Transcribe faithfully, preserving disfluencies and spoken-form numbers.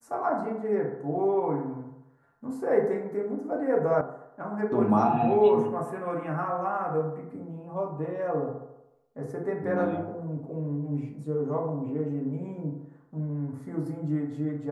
Saladinha de repolho, não sei, tem, tem muita variedade. É um repolhozinho Tomate, roxo, uma cenourinha ralada, um pepininho em rodela. Aí você tempera ali né? com, com um, você joga um gergelim, um fiozinho de, de, de